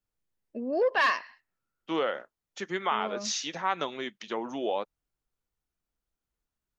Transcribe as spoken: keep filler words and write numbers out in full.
五百。对，这匹马的嗯其他能力比较弱，